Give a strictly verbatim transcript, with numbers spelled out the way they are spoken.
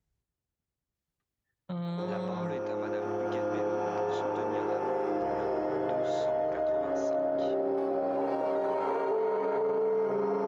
La parole est à Madame Huguette Belhomme, pour soutenir l'amendement numéro deux cent quatre-vingt-cinq.